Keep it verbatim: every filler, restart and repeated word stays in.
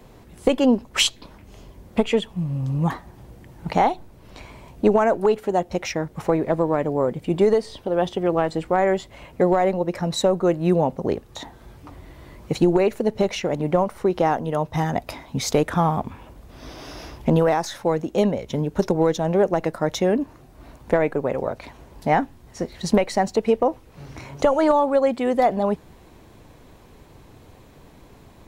thinking whoosh, pictures, okay? You want to wait for that picture before you ever write a word. If you do this for the rest of your lives as writers, your writing will become so good you won't believe it. If you wait for the picture and you don't freak out and you don't panic, you stay calm, and you ask for the image and you put the words under it like a cartoon, very good way to work. Yeah? Does it just make sense to people? Mm-hmm. Don't we all really do that? And then we